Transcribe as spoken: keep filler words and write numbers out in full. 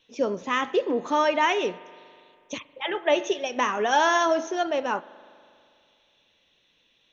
Trường Sa tít mù khơi đấy. Chả lẽ lúc đấy chị lại bảo là ơ, hồi xưa mày bảo